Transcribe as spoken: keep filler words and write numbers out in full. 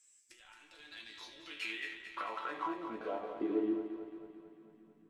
Wer anderen eine Grube gräbt, braucht ein Grubengrabgerät.